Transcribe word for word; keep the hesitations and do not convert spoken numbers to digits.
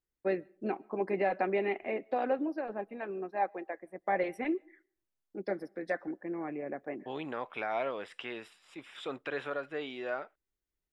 pues no, como que ya también eh, eh, todos los museos al final uno se da cuenta que se parecen, entonces pues ya como que no valía la pena. Uy, no, claro, es que si son tres horas de ida.